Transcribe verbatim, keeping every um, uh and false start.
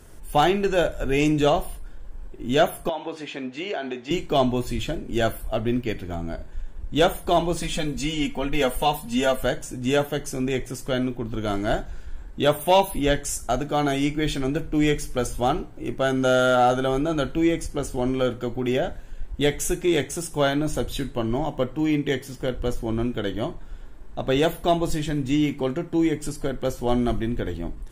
Find the range of F composition G and G composition F அப்படின்னு கேட்டிருக்காங்க. F composition G equal to F of G of X. G of X வந்து X square னு கொடுத்திருக்காங்க. F of X அதுக்கான equation வந்து two x plus one. இப்போ இந்த அதுல வந்து அந்த two x plus one ல இருக்கக்கூடிய x க்கு x square னு சப்ஸ்டிட்யூட் பண்ணோம். அப்ப two into x square plus one னு கிடைக்கும். அப்ப F composition G equal to two x square plus one அப்படின்னு கிடைக்கும்.